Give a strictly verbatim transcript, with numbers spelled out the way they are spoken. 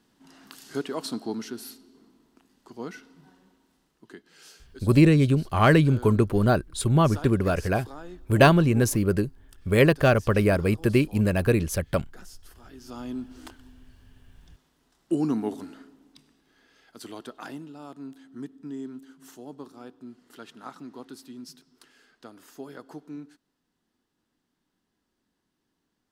Hört ihr auch so ein komisches Geräusch? Okay. குதிரையையும் ஆளையும் கொண்டு போனால் சும்மா விட்டு விடுவார்களா? விடாமல் என்ன செய்வது? வேளக்கார படையார் வைத்ததே இந்த நகரில் சட்டம். Ohne Murren. Also Leute einladen, mitnehmen, vorbereiten, vielleicht nach dem Gottesdienst, dann vorher gucken.